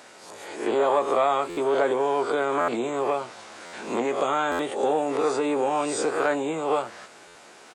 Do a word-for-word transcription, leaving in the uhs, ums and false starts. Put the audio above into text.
Я в прах его далекая могила, мне память образа его не сохранила.